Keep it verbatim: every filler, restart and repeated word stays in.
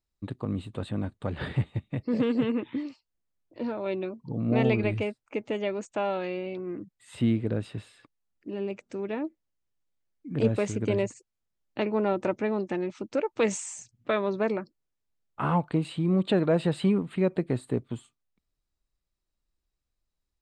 con mi situación actual. Ah, bueno, me ¿Cómo alegra ves? que, que te haya gustado em, Sí, gracias, la lectura. Y pues gracias, si gracias. tienes alguna otra pregunta en el futuro, pues podemos verla. Ah, ok, sí, muchas gracias. Sí, fíjate que este, pues